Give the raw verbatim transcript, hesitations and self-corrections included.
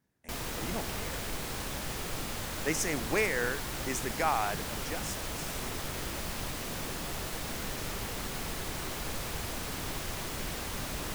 And you don't care. They say, where is the God of justice?